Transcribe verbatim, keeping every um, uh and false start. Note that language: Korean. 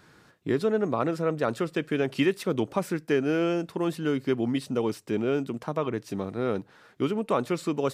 예전에는 많은 사람들이 안철수 대표에 대한 기대치가 높았을 때는 토론 실력이 그게 못 미친다고 했을 때는 좀 타박을 했지만은 요즘은 또 안철수 후보가